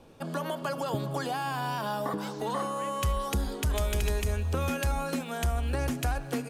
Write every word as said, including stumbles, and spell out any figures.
Plomo pa'l huevón culiao. Oh, mami, te siento lejos, dime dónde estás. Te